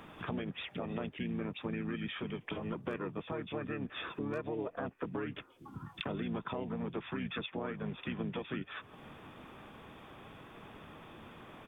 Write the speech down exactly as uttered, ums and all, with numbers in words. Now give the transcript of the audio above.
coming on nineteen minutes when he really should have done better. The sides went in level at the break. Ali McColgan with a free just wide, and Stephen Duffy